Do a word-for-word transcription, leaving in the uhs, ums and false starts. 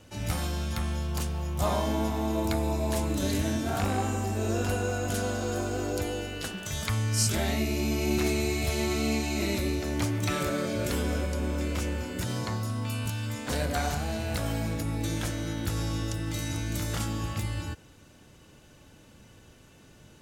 Only another stranger that I